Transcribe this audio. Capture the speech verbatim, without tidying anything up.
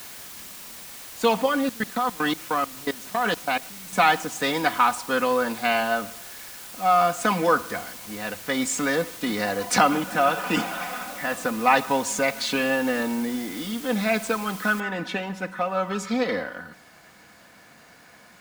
So upon his recovery from his heart attack, he decides to stay in the hospital and have uh, some work done. He had a facelift, he had a tummy tuck, he had some liposuction, and he even had someone come in and change the color of his hair.